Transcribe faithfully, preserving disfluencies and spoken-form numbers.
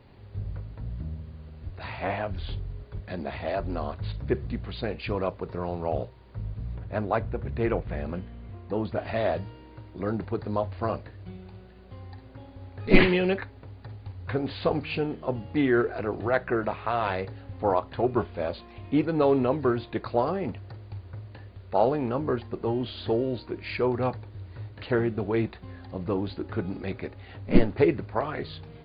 The haves and the have-nots, fifty percent showed up with their own role. And like the potato famine, those that had learned to put them up front. In Munich, consumption of beer at a record high for Oktoberfest, even though numbers declined. Falling numbers, but those souls that showed up carried the weight of those that couldn't make it and paid the price.